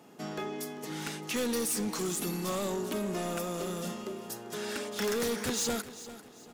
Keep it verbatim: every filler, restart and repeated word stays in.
Келесің көздің алдыма, екі жақ